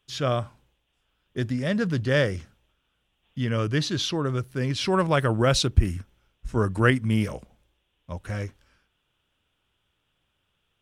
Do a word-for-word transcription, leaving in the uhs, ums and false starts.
it's, uh, at the end of the day, you know, this is sort of a thing. It's sort of like a recipe for a great meal, okay?